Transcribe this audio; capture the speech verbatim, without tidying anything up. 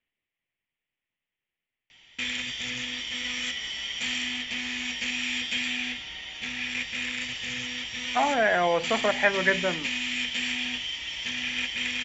اه هو السفر حلو جدا.